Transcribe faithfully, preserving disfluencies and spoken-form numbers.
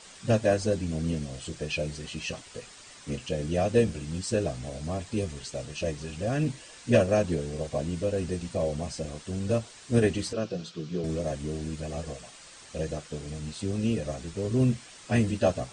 Datează din o mie nouă sute șaizeci și șapte. Mircea Eliade împlinise la nouă martie vârsta de șaizeci de ani, iar Radio Europa Liberă îi dedica o masă rotundă înregistrată în studioul radioului de la Roma. Redactorul emisiunii, Radu Dolun, a invitat